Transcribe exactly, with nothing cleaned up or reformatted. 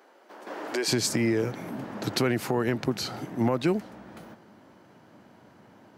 This is the, uh, the twenty-four input module.